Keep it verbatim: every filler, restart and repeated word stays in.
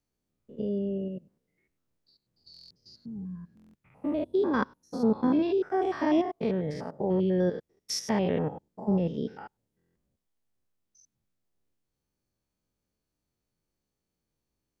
ええ。そうなんこれ今、そのアメリカで流行ってるんですか？こういうスタイルのコメディが。